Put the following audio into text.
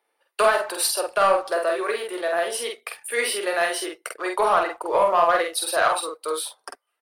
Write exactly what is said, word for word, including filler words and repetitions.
Toetust saab taotleda juriidiline isik, füüsiline isik või kohaliku omavalitsuse asutus.